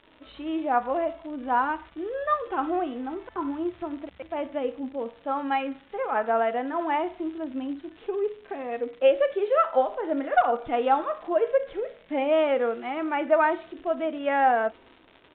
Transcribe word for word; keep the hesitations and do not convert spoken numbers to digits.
Já vou recusar. Não tá ruim, não tá ruim. São três pets aí com poção, mas sei lá, galera, não é simplesmente o que eu espero. Esse aqui já, opa, já melhorou, que aí é uma coisa que eu espero, né? Mas eu acho que poderia